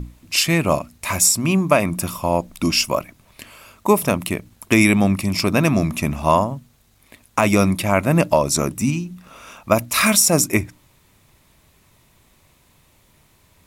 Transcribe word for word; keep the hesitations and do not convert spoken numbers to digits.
چرا تصمیم و انتخاب دشواره؟ گفتم که غیر ممکن شدن ممکنها، عیان کردن آزادی و ترس از اح...